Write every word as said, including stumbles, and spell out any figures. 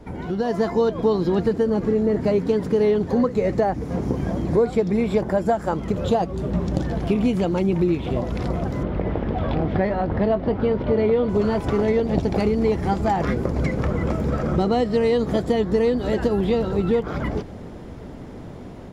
Туда заходит полностью. Вот это, например, Кайкенский район Кумыки, это больше ближе к казахам, Кипчак, киргизам они ближе. Карабтакенский район, Буйнакский район, это коренные хазары. Бабаевский район, Хасаевский район, это уже идет